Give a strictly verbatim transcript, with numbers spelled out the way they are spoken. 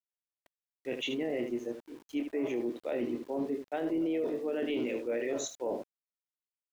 Gacinya yagize ati “Ikipe ije gutwara igikombe kandi niyo ihora ari intego ya Rayon Sports